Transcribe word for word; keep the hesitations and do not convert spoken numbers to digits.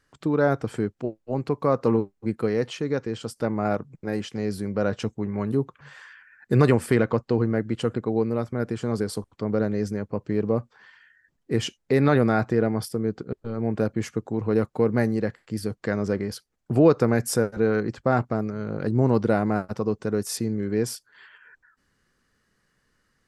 struktúrát, a fő pontokat, a logikai egységet, és aztán már ne is nézzünk bele, csak úgy mondjuk. Én nagyon félek attól, hogy megbicsaklik a gondolatmenet, és én azért szoktam belenézni a papírba. És én nagyon átérem azt, amit mondtál, Püspök úr, hogy akkor mennyire kizökken az egész. Voltam egyszer itt Pápán, egy monodrámát adott elő egy színművész,